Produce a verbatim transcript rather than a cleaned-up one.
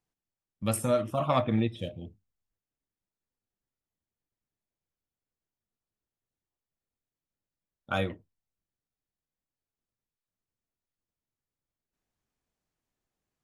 بس الفرحه ما كملتش يعني. ايوه.